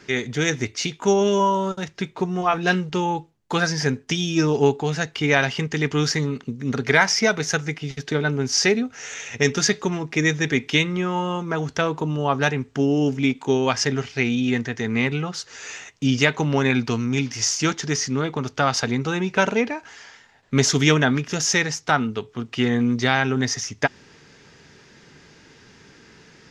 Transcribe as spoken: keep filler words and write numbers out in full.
Eh, yo desde chico estoy como hablando cosas sin sentido o cosas que a la gente le producen gracia a pesar de que yo estoy hablando en serio. Entonces como que desde pequeño me ha gustado como hablar en público, hacerlos reír, entretenerlos. Y ya como en el dos mil dieciocho diecinueve cuando estaba saliendo de mi carrera, me subí a una micro a hacer stand-up porque ya lo necesitaba.